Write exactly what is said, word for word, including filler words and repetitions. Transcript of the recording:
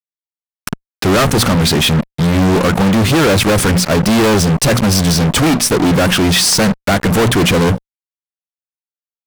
Throughout this conversation, you are going to hear us reference ideas and text messages and tweets that we've actually sent back and forth to each other